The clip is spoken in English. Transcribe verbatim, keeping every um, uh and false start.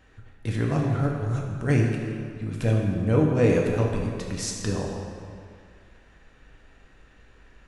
If your loving heart will not break, you have found no way of helping it to be still.